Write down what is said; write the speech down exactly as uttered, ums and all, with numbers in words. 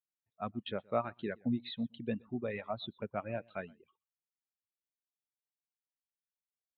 Abou Ja'far acquit la conviction qu'Ibn Foubayra se préparait à trahir.